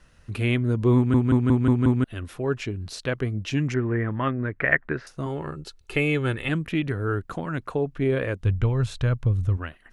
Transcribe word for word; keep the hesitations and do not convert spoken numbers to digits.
came the boom, boom, boom, boom, boom, boom, and Fortune, stepping gingerly among the cactus thorns, came and emptied her cornucopia at the doorstep of the ranch.